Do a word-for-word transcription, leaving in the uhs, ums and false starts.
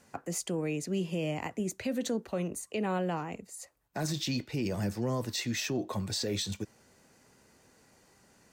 the stories we hear at these pivotal points in our lives. As a G P, I have rather too short conversations with